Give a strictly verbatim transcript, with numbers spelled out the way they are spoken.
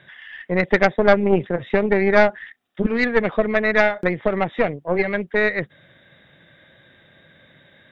en este caso la administración debiera fluir de mejor manera la información. Obviamente es